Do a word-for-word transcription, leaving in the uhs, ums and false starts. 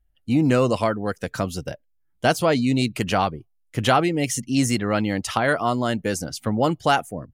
You know the hard work that comes with it. That's why you need Kajabi. Kajabi makes it easy to run your entire online business from one platform